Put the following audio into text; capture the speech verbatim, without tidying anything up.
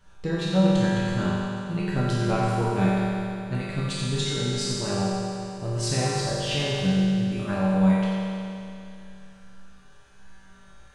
There is another time to come, and it comes in about a fortnight, and it comes to Mister and Missus Well, on the sands at Shanton in the Isle of Wight.